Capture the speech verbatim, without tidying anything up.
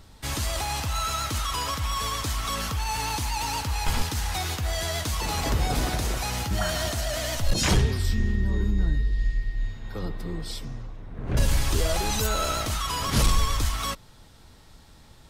やるな。